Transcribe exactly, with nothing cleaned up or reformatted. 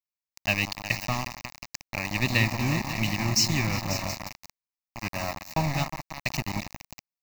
avec F un, euh, il y avait de la F deux, mais il y avait aussi euh, de la Formule un Academy.